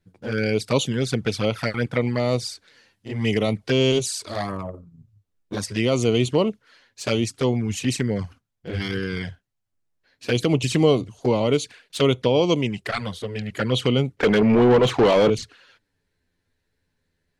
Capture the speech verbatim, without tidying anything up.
eh, Estados Unidos empezó a dejar entrar más inmigrantes a las ligas de béisbol, se ha visto muchísimo. eh, Se ha visto muchísimos jugadores, sobre todo dominicanos. Dominicanos suelen tener muy buenos jugadores.